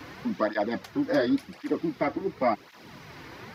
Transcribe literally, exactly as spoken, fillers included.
Tudo pareado, é tudo, é isso, fica tudo, tá tudo pago.